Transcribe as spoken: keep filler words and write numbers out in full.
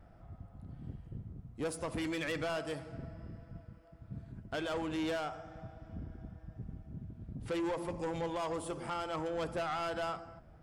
يصطفي من عباده الأولياء فيوفقهم الله سبحانه وتعالى